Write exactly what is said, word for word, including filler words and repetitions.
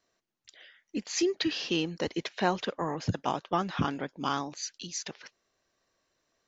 It seemed to him that it fell to earth about one hundred miles east of it.